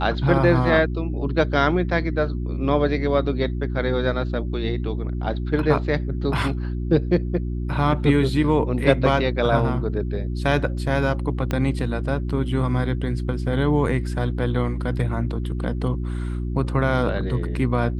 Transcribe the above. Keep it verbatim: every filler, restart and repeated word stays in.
आज फिर हाँ देर से हाँ आए तुम, उनका काम ही था कि दस नौ बजे के बाद वो गेट पे खड़े हो जाना, सबको यही टोकना, आज फिर देर हाँ से आए तुम। हाँ पीयूष जी, वो उनका एक बात, तकिया हाँ कलाम हाँ, उनको देते हैं। शायद शायद आपको पता नहीं चला था, तो जो हमारे प्रिंसिपल सर है वो एक साल पहले उनका देहांत हो चुका है, तो वो थोड़ा अरे दुख की बात